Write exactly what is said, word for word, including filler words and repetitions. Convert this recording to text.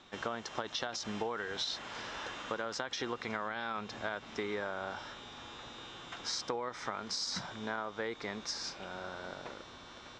going to play chess in Borders, but I was actually looking around at the uh, storefronts now vacant. Uh,